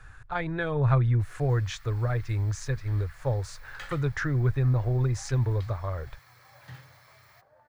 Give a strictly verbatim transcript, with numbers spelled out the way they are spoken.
I know how you forged the writing, setting the false for the true within the holy symbol of the heart.